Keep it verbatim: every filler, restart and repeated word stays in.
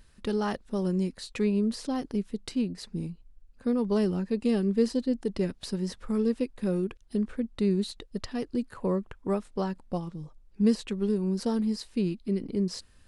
delightful in the extreme, slightly fatigues me." Colonel Blaylock again visited the depths of his prolific coat and produced a tightly corked, rough black bottle. Mister Bloom was on his feet in an instant.